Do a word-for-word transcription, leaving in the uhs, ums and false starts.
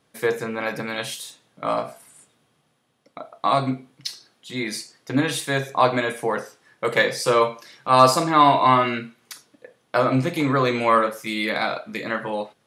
fifth and then a diminished, uh, aug geez, diminished fifth, augmented fourth. Okay, so uh, somehow on, I'm thinking really more of the uh, the interval